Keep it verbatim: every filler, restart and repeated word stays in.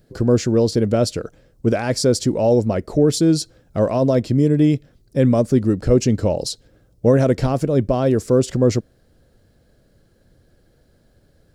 commercial real estate investor with access to all of my courses, our online community, and monthly group coaching calls. Learn how to confidently buy your first commercial